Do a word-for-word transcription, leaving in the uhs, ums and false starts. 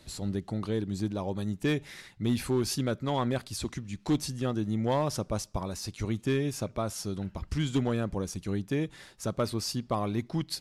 centre des congrès, le musée de la Romanité, mais il faut aussi maintenant un maire qui s'occupe du quotidien des Nîmois. Ça passe par la sécurité, ça passe donc par plus de moyens pour la sécurité, ça passe aussi par l'écoute